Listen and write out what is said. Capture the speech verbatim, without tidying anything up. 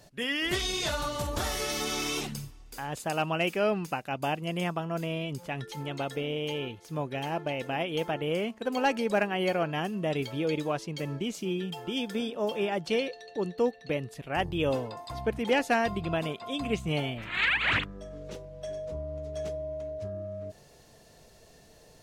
D O A. Assalamualaikum, apa kabarnya nih Abang None, Encang Cinya Babe? Semoga baik-baik ya Pade. Ketemu lagi bareng Ayah Ronan dari V O A di Washington D C di V O A aja untuk Bench Radio. Seperti biasa di Gimana Inggrisnya.